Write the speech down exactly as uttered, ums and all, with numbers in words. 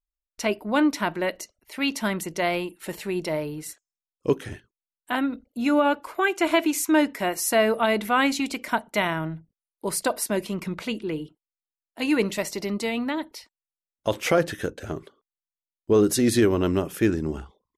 Take one tablet three times a day for three days. OK. Um, you are quite a heavy smoker, so I advise you to cut down or stop smoking completely. Are you interested in doing that? I'll try to cut down. Well, it's easier when I'm not feeling well.